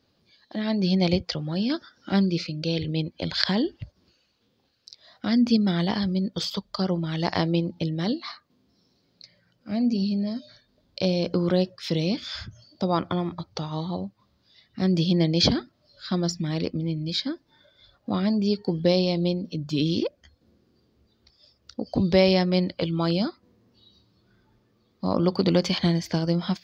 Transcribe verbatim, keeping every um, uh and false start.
أنا عندي هنا لتر مية، عندي فنجان من الخل، عندي معلقة من السكر ومعلقة من الملح، عندي هنا اوراق فراخ طبعا انا مقطعاها، عندي هنا نشا خمس معالق من النشا، وعندي كوباية من الدقيق وكوباية من المية، وهقول لكم دلوقتي احنا هنستخدمها في